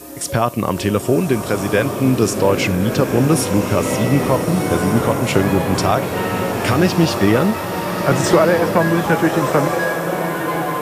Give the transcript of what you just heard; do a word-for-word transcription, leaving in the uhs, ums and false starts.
Experten am Telefon, den Präsidenten des Deutschen Mieterbundes, Lukas Siebenkotten. Herr Siebenkotten, schönen guten Tag. Kann ich mich wehren? Also zuallererst mal muss ich natürlich den Vermieter